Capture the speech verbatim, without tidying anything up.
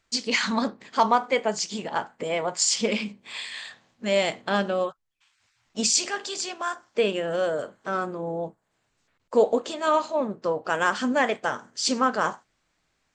時期ハマハマってた時期があって、私。ね、あの、石垣島っていう、あの、こう、沖縄本島から離れた島が